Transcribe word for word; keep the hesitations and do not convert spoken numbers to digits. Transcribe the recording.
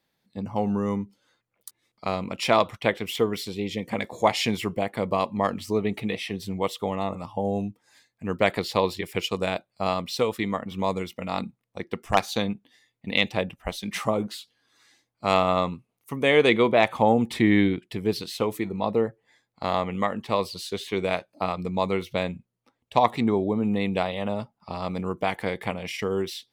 in homeroom. Um, a child protective services agent kind of questions Rebecca about Martin's living conditions and what's going on in the home. And Rebecca tells the official that um, Sophie, Martin's mother, has been on like depressant and antidepressant drugs. Um, from there, they go back home to to visit Sophie, the mother. Um, and Martin tells the sister that um, the mother's been talking to a woman named Diana. Um, and Rebecca kind of assures